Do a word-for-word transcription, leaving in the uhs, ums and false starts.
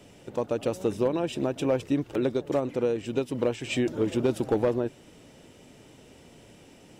Toată această zonă și în același timp legătura între județul Brașov și județul Covasna.